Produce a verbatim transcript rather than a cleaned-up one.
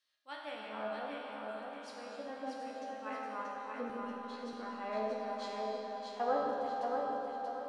One day, however, when persuaded against it to find God in the conditions for higher education, I wasn't tempted.